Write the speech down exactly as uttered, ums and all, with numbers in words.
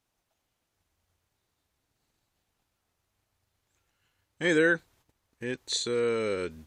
Hey there, it's uh,